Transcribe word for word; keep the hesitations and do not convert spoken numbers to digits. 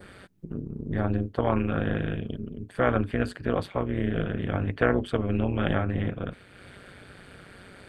يعني طبعا آه، فعلا في ناس كتير أصحابي آه، يعني تعبوا بسبب إن هم يعني